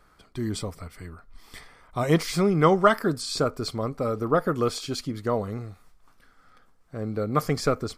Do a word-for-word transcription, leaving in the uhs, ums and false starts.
Do yourself that favor. Uh, interestingly, no records set this month. Uh, the record list just keeps going. And uh, nothing set this